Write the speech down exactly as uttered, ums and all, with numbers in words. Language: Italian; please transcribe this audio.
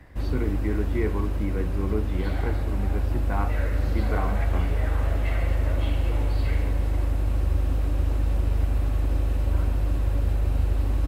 Professore di biologia evolutiva e zoologia presso l'Università di Braunschweig.